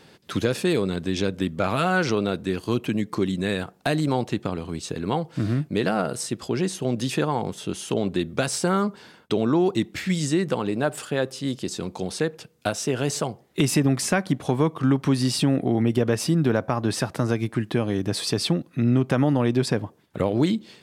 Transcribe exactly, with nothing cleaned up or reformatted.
Tout à fait. On a déjà des barrages, on a des retenues collinaires alimentées par le ruissellement. Mmh. Mais là, ces projets sont différents. Ce sont des bassins dont l'eau est puisée dans les nappes phréatiques. Et c'est un concept assez récent. Et c'est donc ça qui provoque l'opposition aux méga-bassines de la part de certains agriculteurs et d'associations, notamment dans les Deux-Sèvres. Alors oui,